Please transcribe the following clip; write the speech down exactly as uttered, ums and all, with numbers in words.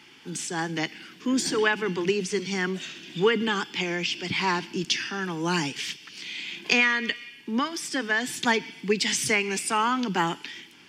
Son, that whosoever believes in him would not perish but have eternal life. And most of us, like we just sang the song about